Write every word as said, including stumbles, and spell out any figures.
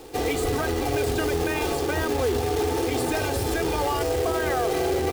He's threatened Mister McMahon's family. He set a symbol on fire.